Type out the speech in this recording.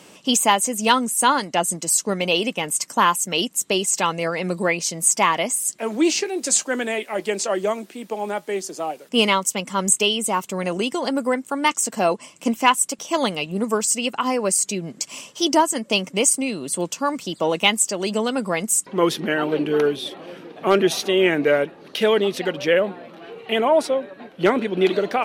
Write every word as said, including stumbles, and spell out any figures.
He says his young son doesn't discriminate against classmates based on their immigration status. And we shouldn't discriminate against our young people on that basis either. The announcement comes days after an illegal immigrant from Mexico confessed to killing a University of Iowa student. He doesn't think this news will turn people against illegal immigrants. Most Marylanders understand that killer needs to go to jail, and also young people need to go to college.